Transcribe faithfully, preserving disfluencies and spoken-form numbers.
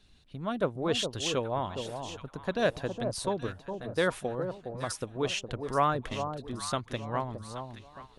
He might have wished to show off, but the cadet had been sobered, and therefore must have wished to bribe him to do something wrong.